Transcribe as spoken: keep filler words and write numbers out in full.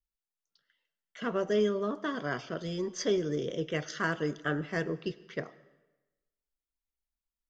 Cafodd aelod arall o'r un teulu ei garcharu am herwgipio.